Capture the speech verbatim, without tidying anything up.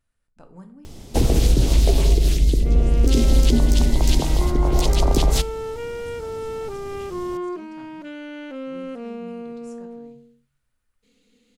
But when we